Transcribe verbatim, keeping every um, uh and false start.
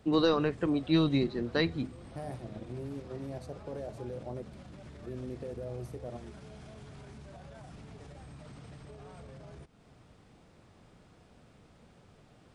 বোধহয় অনেকটা মিটিয়েও দিয়েছেন, তাই কি? হ্যাঁ হ্যাঁ, উনি উনি আসার পরে আসলে অনেক ঋণ মিটিয়ে দেওয়া হয়েছে, কারণ